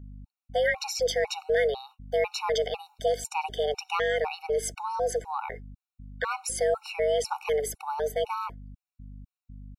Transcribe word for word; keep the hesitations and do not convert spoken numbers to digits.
They aren't just in charge of money, they're in charge of any gifts dedicated to God or even the spoils of war. I'm so curious what kind of spoils they got.